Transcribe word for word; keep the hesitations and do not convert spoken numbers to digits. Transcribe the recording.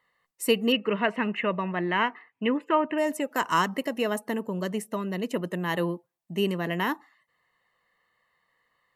Sydney గృహ సంక్షోభం వల్ల న్యూ సౌత్ వేల్స్ యొక్క ఆర్థిక వ్యవస్థను కుంగదీస్తోందని చెబుతున్నారు. దీనివలన